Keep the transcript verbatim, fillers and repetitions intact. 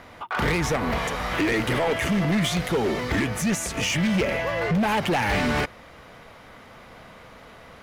présente les Grands Crus musicaux le dix juillet. Madland.